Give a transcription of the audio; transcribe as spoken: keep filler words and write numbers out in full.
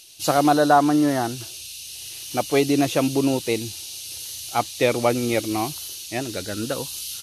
Saka malalaman nyo yan na pwede na siyang bunutin after one year, no? Ayan, gaganda oh.